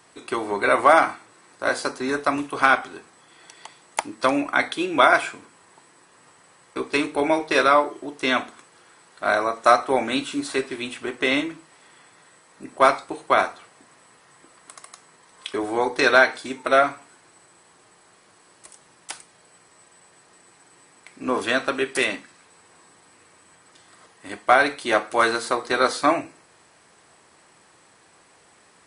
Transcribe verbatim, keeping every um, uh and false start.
que eu vou gravar, tá? Essa trilha está muito rápida. Então aqui embaixo eu tenho como alterar o tempo, tá? Ela está atualmente em cento e vinte B P M em quatro por quatro. Eu vou alterar aqui para noventa B P M. Repare que após essa alteração